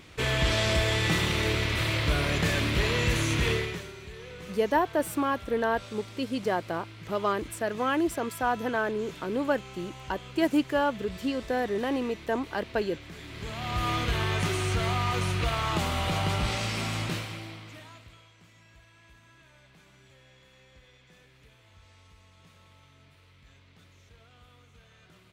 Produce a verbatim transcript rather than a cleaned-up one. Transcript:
यदा तस्मात् ऋणात् मुक्तिः जाता, भवान् सर्वाणि संसाधनानि अनुवर्ति अत्यधिक वृद्धियुत ऋणनिमित्तम् अर्पयतु।